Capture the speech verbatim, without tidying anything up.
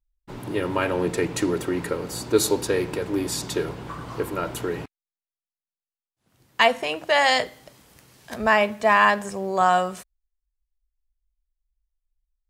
you know, might only take two or three coats. This will take at least two, if not three. I think that my dad's love